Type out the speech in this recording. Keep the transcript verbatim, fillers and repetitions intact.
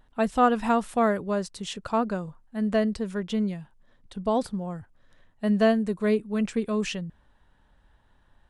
I thought of how far it was to Chicago, and then to Virginia, to Baltimore, and then the great wintry ocean.